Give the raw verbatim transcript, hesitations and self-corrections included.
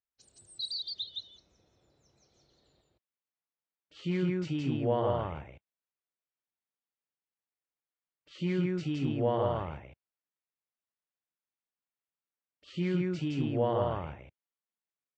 Q T Y Q T Y Q T Y